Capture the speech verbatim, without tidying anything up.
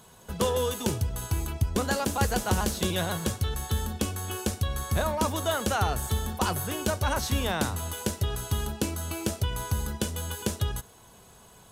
Doido quando ela faz a tarraxinha. É o Olavo Dantas fazendo a tarraxinha.